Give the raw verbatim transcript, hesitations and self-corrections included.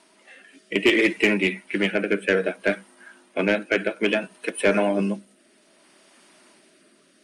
Ити иһиттиҥ дии, кимиэхэ да кэпсээбэтэхтэр, ону эн хайдах билэн, кэпсээн оҥоһуннуҥ